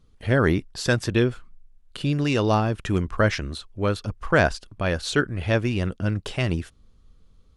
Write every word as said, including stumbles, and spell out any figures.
Harry, sensitive, keenly alive to impressions, was oppressed by a certain heavy and uncanny